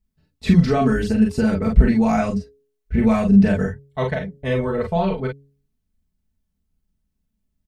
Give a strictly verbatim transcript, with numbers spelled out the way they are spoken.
two drummers, and it's a, a pretty wild, pretty wild endeavor. Okay, and we're gonna follow it with